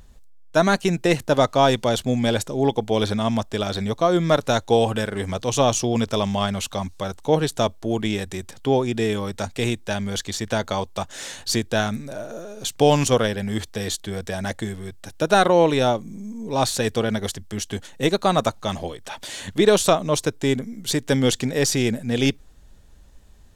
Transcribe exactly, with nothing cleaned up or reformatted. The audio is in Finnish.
Tämäkin tehtävä kaipaisi mun mielestä ulkopuolisen ammattilaisen, joka ymmärtää kohderyhmät, osaa suunnitella mainoskampanjat, kohdistaa budjetit, tuo ideoita, kehittää myöskin sitä kautta sitä äh, sponsoreiden yhteistyötä ja näkyvyyttä. Tätä roolia Lasse ei todennäköisesti pysty eikä kannatakaan hoitaa. Videossa nostettiin sitten myöskin esiin ne lippuja.